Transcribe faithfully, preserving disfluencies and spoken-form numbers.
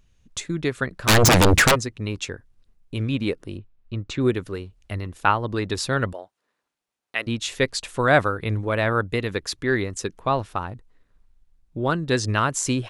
Two different kinds of intrinsic nature, immediately, intuitively, and infallibly discernible, and each fixed forever in whatever bit of experience it qualified. One does not see